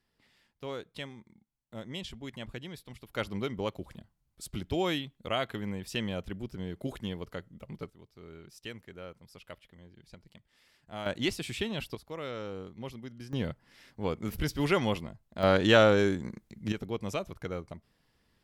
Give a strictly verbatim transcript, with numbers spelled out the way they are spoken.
то тем меньше будет необходимость в том, чтобы в каждом доме была кухня. С плитой, раковиной, всеми атрибутами кухни, вот как там вот этой вот э, стенкой, да, там со шкафчиками и всем таким. А, есть ощущение, что скоро можно будет без нее. Вот, в принципе, уже можно. А, я где-то год назад, вот когда там